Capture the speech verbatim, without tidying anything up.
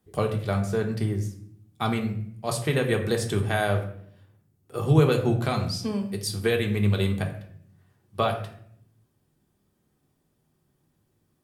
political uncertainties. I mean, Australia, we are blessed to have whoever who comes, mm. it's very minimal impact. But